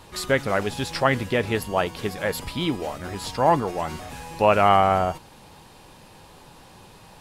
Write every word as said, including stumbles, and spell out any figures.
expected. I was just trying to get his, like, his S P one, or his stronger one, but, uh...